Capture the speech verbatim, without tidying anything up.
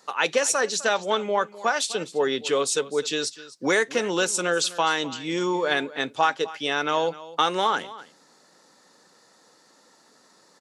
I guess I just have one more question for you, Joseph, which is, where can listeners find you and, and Pocket Piano online?